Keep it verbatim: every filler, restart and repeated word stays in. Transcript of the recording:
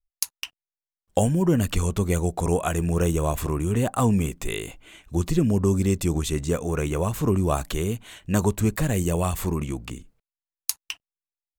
O mũndũ ena kĩhoto gĩa gũkorwo arĩ mũraiya wa bũrũri ũrĩa aumĩte. Gũtirĩ mũndũ ũgirĩtio gũcenjia ũraiya wa bũrũri wake na gũtuĩka raiya wa bũrũri ũngĩ.